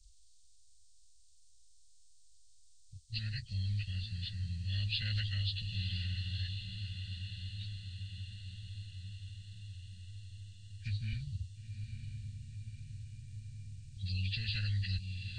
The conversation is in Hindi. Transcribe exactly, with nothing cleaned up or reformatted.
अरे कौन खास इंसान होगा, आपसे ज़्यादा खास तो कोई नहीं है। हम्म, बोलते हो शर्म क्यों?